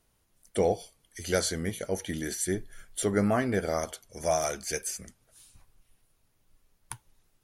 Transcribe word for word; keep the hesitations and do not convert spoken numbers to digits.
Doch ich lasse mich auf die Liste zur Gemeinderatwahl setzen.